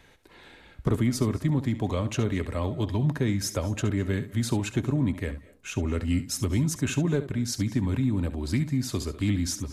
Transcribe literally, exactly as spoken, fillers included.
Profesor Timotej Pogačar je bral odlomke iz Tavčarjeve Visoške kronike. Šolarji slovenske šole pri Sveti Mariji v Nebozeti so zapeli